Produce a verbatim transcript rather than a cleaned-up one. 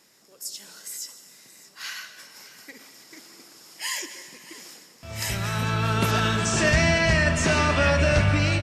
What's just?